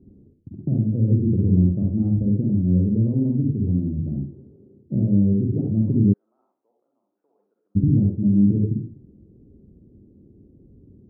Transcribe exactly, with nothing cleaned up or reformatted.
En uh, ik heb er door mijn stad naasteken en uh, er hebben allemaal blikjes omheen gedaan. Uh, dus ja, dan kom je er een bielijst met mijn blikjes.